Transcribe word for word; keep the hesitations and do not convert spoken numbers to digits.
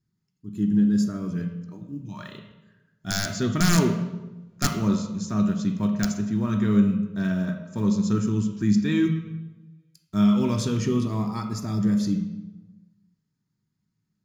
We're keeping it nostalgic. Oh boy. Uh, so for now, that was Nostalgia F C Podcast. If you want to go and uh, follow us on socials, please do. Uh, all our socials are at Nostalgia F C